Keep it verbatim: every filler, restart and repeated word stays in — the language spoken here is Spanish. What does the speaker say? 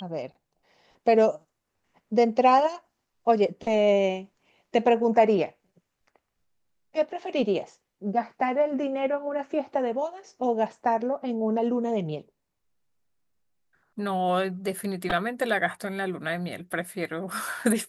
A ver, pero de entrada, oye, te, te preguntaría, ¿qué preferirías? ¿Gastar el dinero en una fiesta de bodas o gastarlo en una luna de miel? No, definitivamente la gasto en la luna de miel. Prefiero dis-